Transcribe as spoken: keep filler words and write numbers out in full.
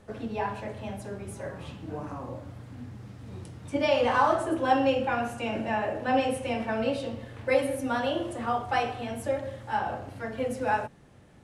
pediatric cancer research. Wow. Today, the Alex's Lemonade, Stand, uh, Lemonade Stand Foundation raises money to help fight cancer uh, for kids who have